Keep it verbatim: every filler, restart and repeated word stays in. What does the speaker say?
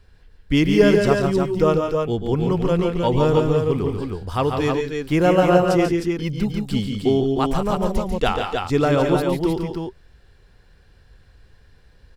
পেরিয়ার জাতীয় উদ্যান ও বন্যপ্রাণী অভয়ারণ্য হল ভারতের কেরালা রাজ্যের ইদুক্কি ও পাথানামথিট্টা জেলায় অবস্থিত